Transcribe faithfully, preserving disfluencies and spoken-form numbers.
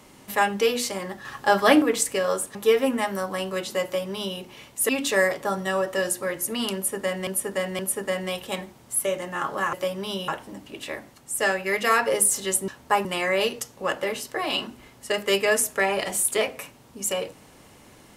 foundation of language skills, giving them the language that they need, so in the future they'll know what those words mean, so then they, so then they, so then they can say them out loud that they need in the future. So your job is to just by narrate what they're spraying. So if they go spray a stick, you say